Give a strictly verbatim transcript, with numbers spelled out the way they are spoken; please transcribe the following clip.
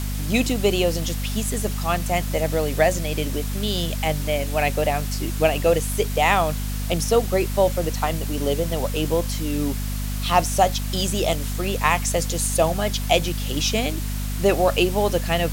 YouTube videos and just pieces of content that have really resonated with me. And then when I go down to, when I go to sit down, I'm so grateful for the time that we live in, that we're able to have such easy and free access to so much education, that we're able to kind of